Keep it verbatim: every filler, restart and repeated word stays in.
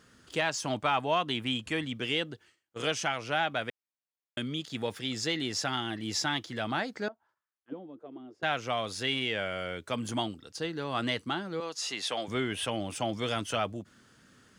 Si on peut avoir des véhicules hybrides rechargeables avec un Mi qui va friser les cent, les cent kilomètres, là, là, on va commencer à jaser euh, comme du monde. Là, là, honnêtement, là, si on veut, si on, si on veut rendre ça à bout.